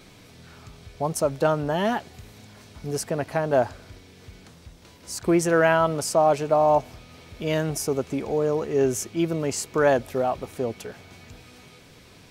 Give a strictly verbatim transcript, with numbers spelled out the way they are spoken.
Once I've done that, I'm just gonna kind of squeeze it around, massage it all in so that the oil is evenly spread throughout the filter.